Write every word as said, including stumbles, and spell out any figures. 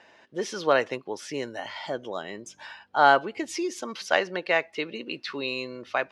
This is what I think we'll see in the headlines. Uh, we could see some seismic activity between five